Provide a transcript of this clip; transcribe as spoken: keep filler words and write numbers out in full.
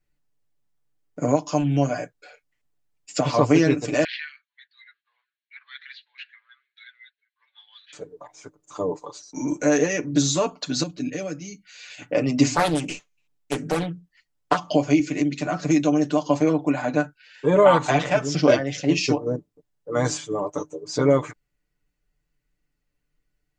رقم مرعب. اصلا فحرفيا فكره في ال... الاخر فكره تخوف اصلا. آه، بالظبط بالظبط الايرا دي يعني ديفايننج جدا. اقوى فريق في الام بي، كان اكتر فريق دومينيت واقوى فريق وكل حاجه. ايه رايك في فكره ان اخف شويه انت يعني خليل تخش شويه. كمان؟ انا اسف ان انا قطعتك، بس ايه رايك